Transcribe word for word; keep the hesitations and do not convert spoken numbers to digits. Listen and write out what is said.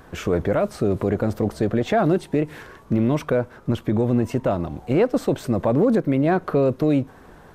Операцию по реконструкции плеча, оно теперь немножко нашпиговано титаном. И это, собственно, подводит меня к той